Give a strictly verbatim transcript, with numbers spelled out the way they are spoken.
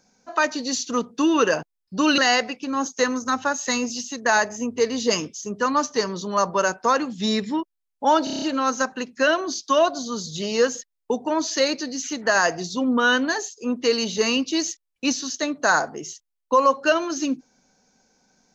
a parte de estrutura do lab que nós temos na Facens de Cidades Inteligentes. Então, nós temos um laboratório vivo, onde nós aplicamos todos os dias o conceito de cidades humanas, inteligentes e sustentáveis. Colocamos em